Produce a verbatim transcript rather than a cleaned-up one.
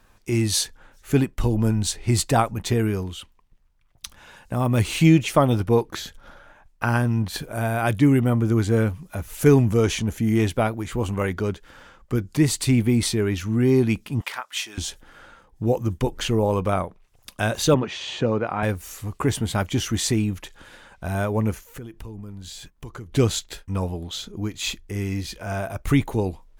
is Philip Pullman's His Dark Materials. Now, I'm a huge fan of the books, and uh, I do remember there was a, a film version a few years back which wasn't very good, but this T V series really captures what the books are all about. Uh, so much so that I've, for Christmas, I've just received uh, one of Philip Pullman's Book of Dust novels, which is uh, a prequel